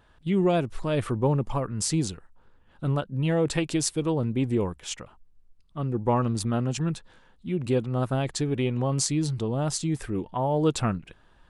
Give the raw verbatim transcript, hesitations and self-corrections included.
You write a play for Bonaparte and Caesar, and let Nero take his fiddle and be the orchestra. Under Barnum's management, you'd get enough activity in one season to last you through all eternity.